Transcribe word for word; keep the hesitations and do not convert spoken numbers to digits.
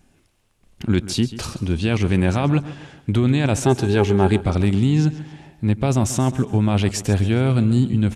Le titre de Vierge vénérable, donné à la Sainte Vierge Marie par l'Église, n'est pas un simple hommage extérieur ni une